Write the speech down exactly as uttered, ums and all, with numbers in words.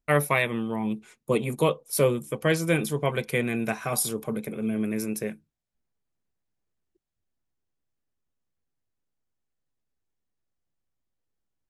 Clarify if I'm wrong, but you've got so the president's Republican and the House is Republican at the moment, isn't it?